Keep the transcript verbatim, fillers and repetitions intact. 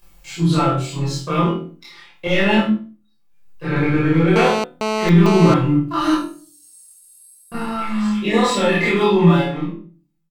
usados nesse pão era cabelo humano. Ah. E não só era cabelo humano,